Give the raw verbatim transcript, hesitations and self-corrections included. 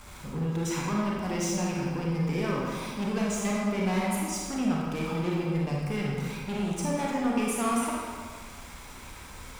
오늘도 자본개파를 심하게 겪고 있는데요. 일부가 지난 데만 삼십 분이 넘게 걸리고 있는 만큼 이를 이천 나들목에서